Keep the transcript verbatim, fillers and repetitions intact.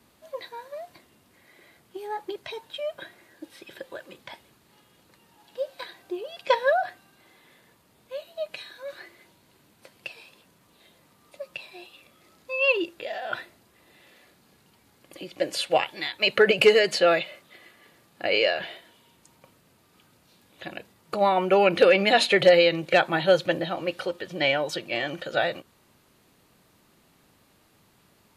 You let me pet you? Let's see if it'll let me pet you. Yeah, there you go. There you go. It's okay. It's okay. There you go. He's been swatting at me pretty good, so I, I uh, kind of glommed onto him yesterday and got my husband to help me clip his nails again, because I hadn't